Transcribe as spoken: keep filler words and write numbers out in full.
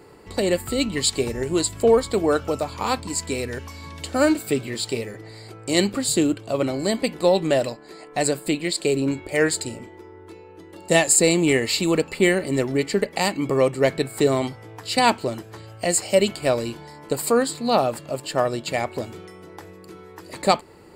played a figure skater who is forced to work with a hockey skater turned figure skater in pursuit of an Olympic gold medal as a figure skating pairs team. That same year, she would appear in the Richard Attenborough directed film Chaplin as Hetty Kelly, the first love of Charlie Chaplin. A couple